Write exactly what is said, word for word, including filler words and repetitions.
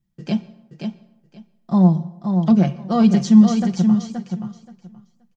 이렇게? 이렇게? 어, 어, 오케이. 어, 이제 질문 시작해봐.